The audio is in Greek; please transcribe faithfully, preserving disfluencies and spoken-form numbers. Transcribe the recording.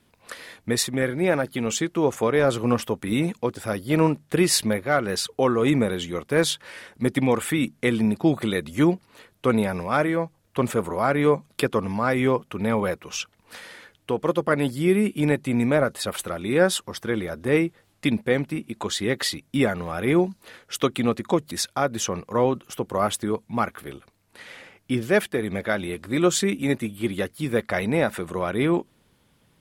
Με σημερινή ανακοίνωσή του, ο φορέας γνωστοποιεί ότι θα γίνουν τρεις μεγάλες ολοήμερες γιορτές με τη μορφή ελληνικού γλεντιού τον Ιανουάριο, τον Φεβρουάριο και τον Μάιο του νέου έτους. Το πρώτο πανηγύρι είναι την ημέρα της Αυστραλίας, Australia Day, την πέμπτη εικοστή έκτη Ιανουαρίου, στο κοινοτικό της Addison Road στο προάστιο Markville. Η δεύτερη μεγάλη εκδήλωση είναι την Κυριακή δεκαεννέα Φεβρουαρίου,